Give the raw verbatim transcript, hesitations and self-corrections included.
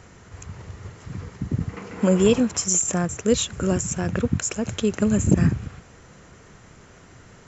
мы верим в чудеса слышу голоса группа сладкие голоса